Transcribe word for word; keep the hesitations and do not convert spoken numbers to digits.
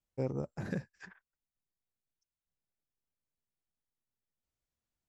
¿verdad?